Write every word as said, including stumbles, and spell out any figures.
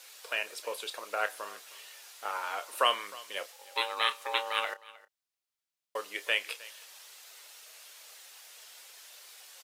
plan his posters coming back from, uh, from you know, or do you think